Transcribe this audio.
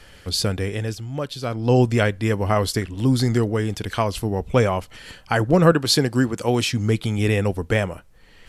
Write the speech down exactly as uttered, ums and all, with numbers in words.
on Sunday. And as much as I loathe the idea of Ohio State losing their way into the college football playoff, I one hundred percent agree with O S U making it in over Bama.